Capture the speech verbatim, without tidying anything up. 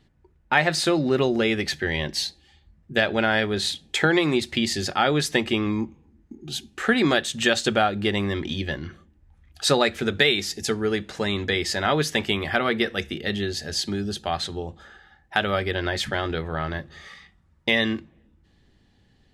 I have so little lathe experience that when I was turning these pieces, I was thinking pretty much just about getting them even. So like for the base, it's a really plain base. And I was thinking, how do I get like the edges as smooth as possible? How do I get a nice round over on it? And